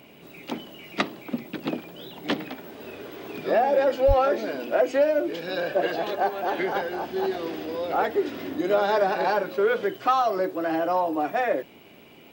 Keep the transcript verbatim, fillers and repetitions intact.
Yeah, that's Lois. That's him. I could, you know, I had a, I had a terrific cow lick when I had all my hair.